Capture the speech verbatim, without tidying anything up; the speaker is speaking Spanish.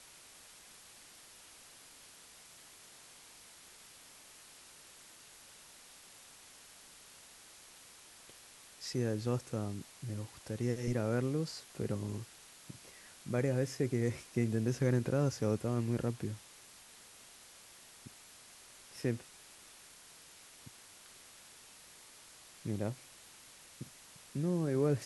Sí, yo hasta me gustaría ir a verlos, pero varias veces que, que intenté sacar entradas se agotaban muy rápido. Sí, mira. No, igual